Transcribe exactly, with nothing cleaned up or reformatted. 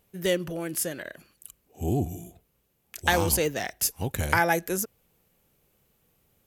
than Born Sinner. Ooh. Wow. I will say that. Okay. I like this